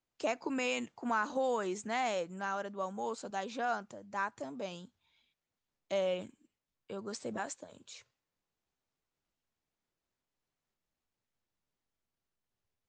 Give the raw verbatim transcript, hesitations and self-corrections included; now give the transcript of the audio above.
Quer comer com arroz, né? Na hora do almoço ou da janta? Dá também. É, eu gostei bastante.